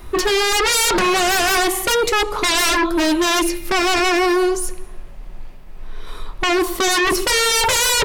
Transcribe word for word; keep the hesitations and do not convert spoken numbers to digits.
a blessing to conquer his foes. All things for the